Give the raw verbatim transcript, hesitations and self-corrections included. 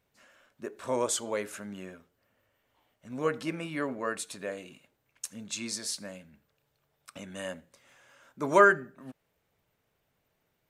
that pull us away from you. And Lord, give me your words today. In Jesus' name, amen. The word